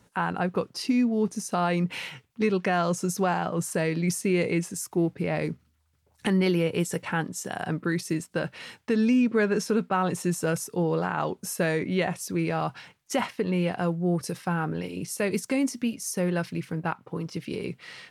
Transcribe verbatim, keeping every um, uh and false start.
And I've got two water sign little girls as well. So Lucia is a Scorpio and Nilia is a Cancer, and Bruce is the, the Libra that sort of balances us all out. So yes, we are definitely a water family. So it's going to be so lovely from that point of view.